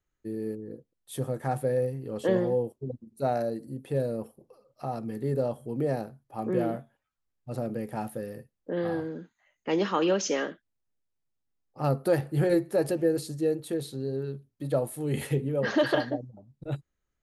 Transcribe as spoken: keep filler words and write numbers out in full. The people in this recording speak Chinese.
去喝咖啡，有时嗯候会在一片湖啊美丽的湖面旁边嗯儿喝上一杯咖啡啊嗯，感觉好悠闲啊。啊，对，因为在这边的时间确实比较富裕，因为我不上班嘛。